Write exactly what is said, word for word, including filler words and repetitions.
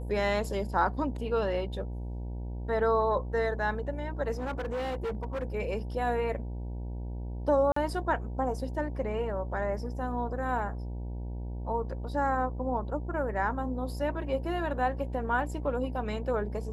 fui a eso, yo estaba contigo de hecho, pero de verdad a mí también me parece una pérdida de tiempo porque es que, a ver, todo eso, para, para eso está el Creo, para eso están otras, otro- o sea, como otros programas, no sé, porque es que de verdad el que esté mal psicológicamente o el que se